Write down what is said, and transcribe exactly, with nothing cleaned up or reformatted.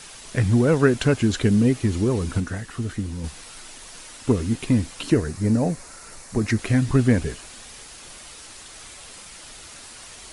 and whoever it touches can make his will and contract for the funeral. Well, you can't cure it, you know, but you can prevent it.